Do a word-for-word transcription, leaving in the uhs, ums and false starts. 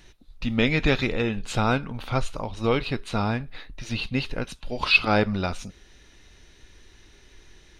Die Menge der reellen Zahlen umfasst auch solche Zahlen, die sich nicht als Bruch schreiben lassen.